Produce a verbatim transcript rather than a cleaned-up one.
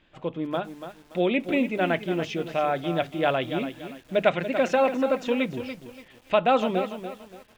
τμήμα, πολύ πριν την ανακοίνωση ότι θα γίνει αυτή η αλλαγή, μεταφερθήκαν σε άλλα τμήματα της Ολύμπους. Φαντάζομαι